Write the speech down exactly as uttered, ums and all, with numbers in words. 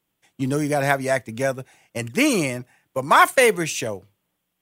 You know you got to have your act together. And then, but my favorite show